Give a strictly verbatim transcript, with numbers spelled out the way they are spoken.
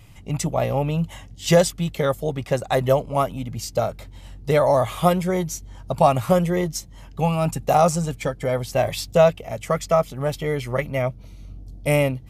into Wyoming, just be careful, because I don't want you to be stuck. There are hundreds upon hundreds, going on to thousands of truck drivers that are stuck at truck stops and rest areas right now. And